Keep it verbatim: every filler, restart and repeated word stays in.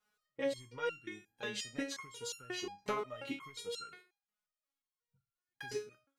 Yes, maybe they should next Christmas special don't make it Christmas Day. Because it